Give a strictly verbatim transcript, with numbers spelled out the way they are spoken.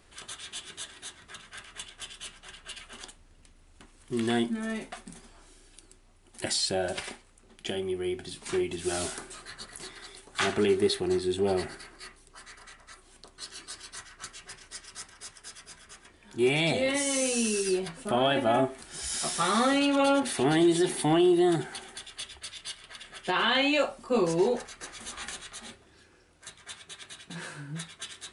No. No. That's uh, Jamie Reed, Reed as well. And I believe this one is as well. Yes. Yay! Fiver. A fiver. Five is a fiver. That cool.